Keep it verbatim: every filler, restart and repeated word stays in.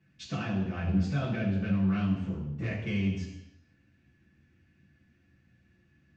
Style Guide, and the Style Guide has been around for decades.